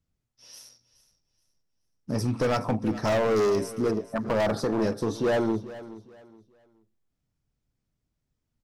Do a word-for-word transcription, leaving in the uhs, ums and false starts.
Es un tema complicado, es, les deberían pagar seguridad social.